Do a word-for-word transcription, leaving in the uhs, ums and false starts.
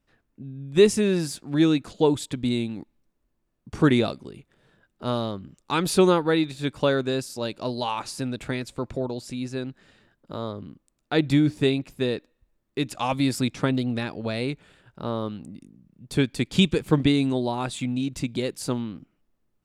this is really close to being pretty ugly. Um, I'm still not ready to declare this like a loss in the transfer portal season. Um, I do think that it's obviously trending that way. Um, to, to keep it from being a loss, you need to get some